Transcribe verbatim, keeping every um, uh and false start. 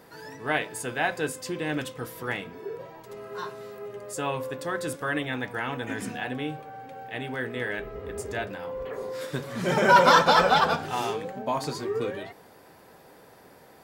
Right, so that does two damage per frame. Ah. So if the torch is burning on the ground and there's an enemy anywhere near it, it's dead now. um, Bosses included.